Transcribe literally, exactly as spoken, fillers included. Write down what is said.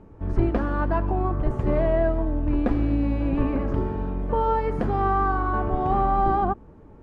Se nada aconteceu, me diz, foi só amor.